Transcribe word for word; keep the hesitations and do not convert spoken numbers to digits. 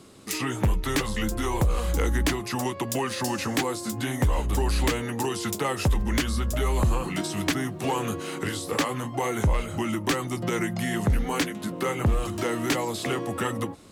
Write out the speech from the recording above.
Но ты разглядела. Я хотел чего-то большего, чем власть и деньги. Прошлое не бросить так, чтобы не задело. Были цветы и планы, рестораны, Бали. Были бренды дорогие, внимание к деталям. Ты доверяла слепо, когда